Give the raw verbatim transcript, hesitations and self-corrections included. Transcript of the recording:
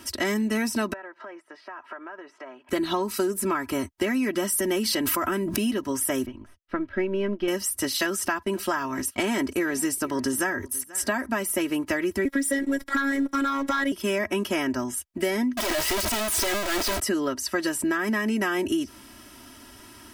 And there's no better place to shop for Mother's Day than Whole Foods Market. They're your destination for unbeatable savings. From premium gifts to show-stopping flowers and irresistible desserts. Start by saving thirty-three percent with Prime on all body care and candles. Then get a fifteen stem bunch of tulips for just nine ninety-nine each.